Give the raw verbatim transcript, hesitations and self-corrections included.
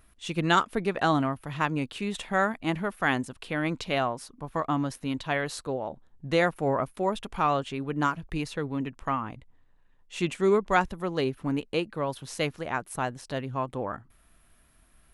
She could not forgive Eleanor for having accused her and her friends of carrying tales before almost the entire school. Therefore, a forced apology would not appease her wounded pride. She drew a breath of relief when the eight girls were safely outside the study hall door.